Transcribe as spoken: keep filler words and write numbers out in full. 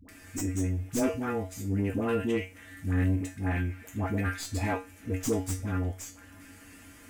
using NoPanel and renewable energy, and um, might be asked to help the filter panel